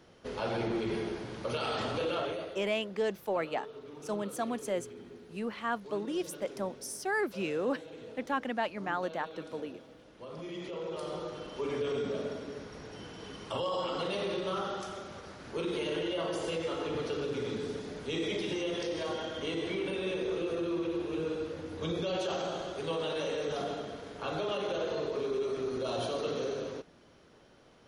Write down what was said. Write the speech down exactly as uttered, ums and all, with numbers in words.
It ain't good for you. So when someone says, you have beliefs that don't serve you, they're talking about your maladaptive belief.